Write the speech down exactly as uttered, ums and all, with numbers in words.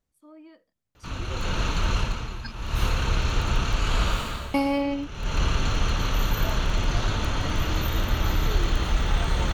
そういうえー